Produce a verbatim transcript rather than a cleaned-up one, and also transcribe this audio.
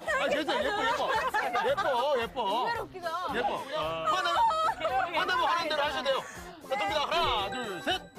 아, 됐어. 예뻐, 예뻐. 예뻐, 예뻐. 의외로 웃기죠? 예뻐. 화나면, 화나면 하는 대로 하셔야 돼요. 자, 됩니다. 하나, 둘, 셋.